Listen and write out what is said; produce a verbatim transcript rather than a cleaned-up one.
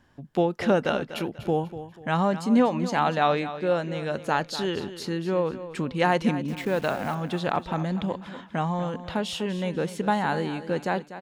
播客的主播。然后今天我们想要聊一个那个杂志，其实就主题还挺明确的，然后就是 Apartamento， 然后它是那个西班牙的一个家